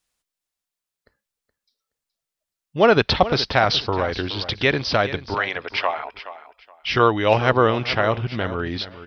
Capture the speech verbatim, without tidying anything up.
One of the toughest tasks for writers is to get inside the brain of a child. Sure, we all have our own childhood memories,